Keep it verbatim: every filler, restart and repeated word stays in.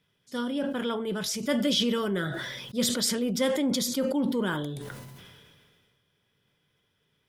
Història per la Universitat de Girona i especialitzat en Gestió Cultural.